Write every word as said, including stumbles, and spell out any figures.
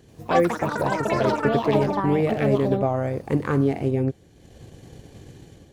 Very special episode with the brilliant Maria Oda Navarro and Anya Ayung.